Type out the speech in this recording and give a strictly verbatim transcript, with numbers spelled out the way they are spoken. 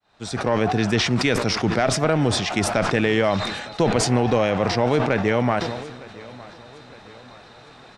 Susikrovė trisdešimties taškų persvarą, mūsiškiai stabtelėjo. Tuo pasinaudoję varžovai pradėjo mačą.